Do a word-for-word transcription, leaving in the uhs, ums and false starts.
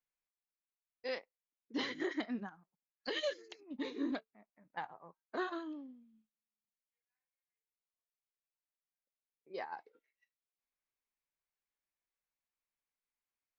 Eh, No. No. Yeah.